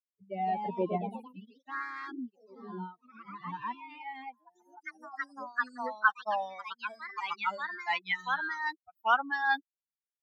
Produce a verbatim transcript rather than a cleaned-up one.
ada ya, perbedaan signifikan gitu dalam penggunaannya, atau atau atau banyak banyak performance performance